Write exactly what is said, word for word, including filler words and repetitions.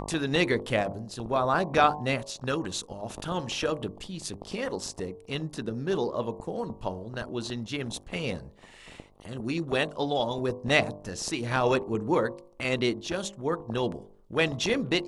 to the nigger cabins, and while I got Nat's notice off, Tom shoved a piece of candlestick into the middle of a corn pone that was in Jim's pan. And we went along with Nat to see how it would work, and it just worked noble. When Jim bit